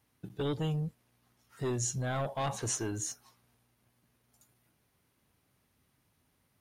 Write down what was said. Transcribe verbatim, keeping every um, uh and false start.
The building is now offices.